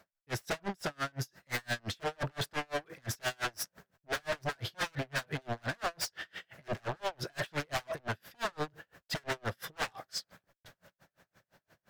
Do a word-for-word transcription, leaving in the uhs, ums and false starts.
his seven sons, and Shmuel goes through and says, "Why is not here? Do you have anyone else?" And Harun was actually out in the field tending the flocks.